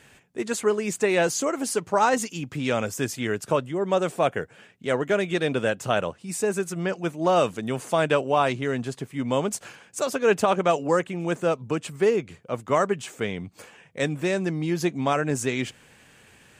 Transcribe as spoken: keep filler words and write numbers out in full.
They just released a uh, sort of a surprise E P on us this year. It's called Your Motherfucker. Yeah, we're going to get into that title. He says it's meant with love, and you'll find out why here in just a few moments. It's also going to talk about working with uh, Butch Vig of Garbage fame, and then the music modernization.